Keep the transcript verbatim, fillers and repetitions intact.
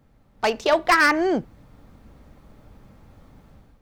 ไปเที่ยวกัน